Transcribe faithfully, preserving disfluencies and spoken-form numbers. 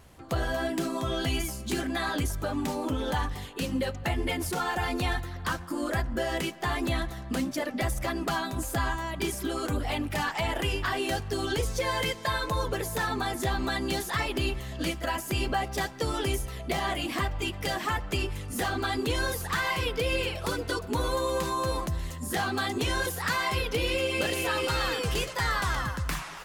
Penulis, jurnalis pemula, independen suaranya, akurat beritanya, mencerdaskan bangsa di seluruh N K R I. Ayo tulis ceritamu bersama Zaman News I D. Literasi baca tulis dari hati ke hati. Zaman News I D untukmu. Zaman News I D bersama kita.